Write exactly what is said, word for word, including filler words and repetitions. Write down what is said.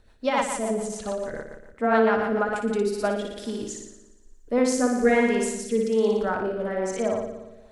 Yes, said Missus Tolford, drawing out her much-reduced bunch of keys. There's some brandy Sister Dean brought me when I was ill.